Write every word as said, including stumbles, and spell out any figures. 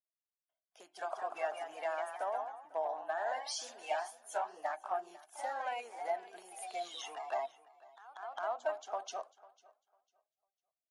Keď trochu viac vyrástol, bol najlepším jazdcom na koni v celej zemplínskej župe. Albert počul...